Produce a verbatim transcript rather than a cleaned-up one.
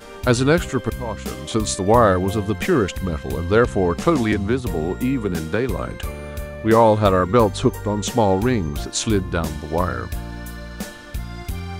As an extra precaution, since the wire was of the purest metal and therefore totally invisible even in daylight, we all had our belts hooked on small rings that slid down the wire.